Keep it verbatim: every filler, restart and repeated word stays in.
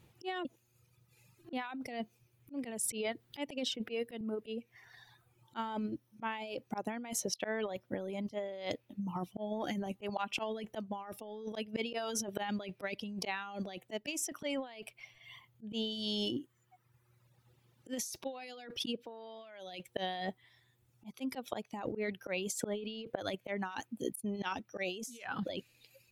Yeah. Yeah, I'm gonna I'm gonna see it. I think it should be a good movie. Um, my brother and my sister are like really into Marvel, and like they watch all like the Marvel like videos of them like breaking down like the basically like the the spoiler people, or like the I think of like that weird Grace lady, but like they're not it's not Grace. Yeah. Like